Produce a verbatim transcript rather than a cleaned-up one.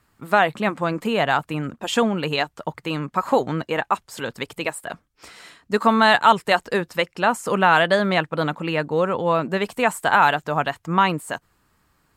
verkligen poängtera att din personlighet och din passion är det absolut viktigaste. Du kommer alltid att utvecklas och lära dig med hjälp av dina kollegor, och det viktigaste är att du har rätt mindset.